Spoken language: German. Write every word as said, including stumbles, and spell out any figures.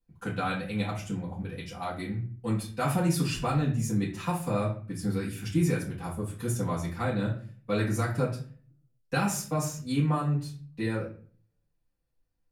könnt da in enge Abstimmung auch mit H R gehen. Und da fand ich so spannend diese Metapher, beziehungsweise ich verstehe sie als Metapher, für Christian war sie keine, weil er gesagt hat, das, was jemand, der